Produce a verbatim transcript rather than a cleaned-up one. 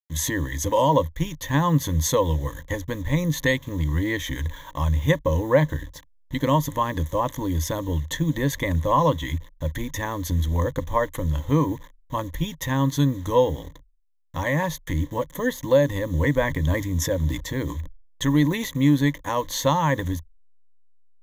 series of all of Pete Townshend's solo work has been painstakingly reissued on Hippo Records. You can also find a thoughtfully assembled two-disc anthology of Pete Townshend's work apart from The Who on Pete Townshend Gold. I asked Pete what first led him way back in nineteen seventy-two to release music outside of his